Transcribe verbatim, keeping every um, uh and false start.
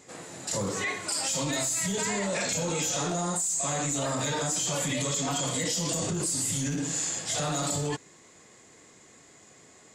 Schon das vierte Tour de Standards bei dieser Weltmeisterschaft für die deutsche Mannschaft. Jetzt schon doppelt so viel Standardtore.